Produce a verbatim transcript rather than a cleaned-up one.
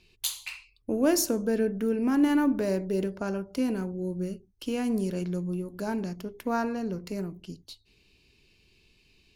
Uweso obedo dul ma neno ber bedo pa lutino awobe ki anyira i lobo Uganda tutwale lutino kic.